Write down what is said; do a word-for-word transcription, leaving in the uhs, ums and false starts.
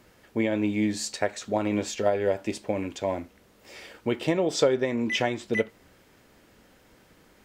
We only use tax one in Australia at this point in time. We can also then change the